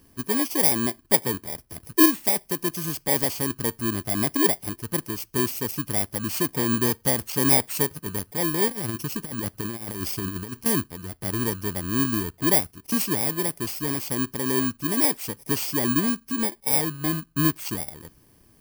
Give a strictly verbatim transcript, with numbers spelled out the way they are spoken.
vi conosceremmo per contarte. Il fatto che ci si sposa sempre più in età matura, anche perché spesso si tratta di seconde e terze nozze, ed ecco allora la necessità di attenuare i segni del tempo, di apparire giovanili e curati. Ci si augura che siano sempre le ultime nozze, che sia l'ultimo album nuziale.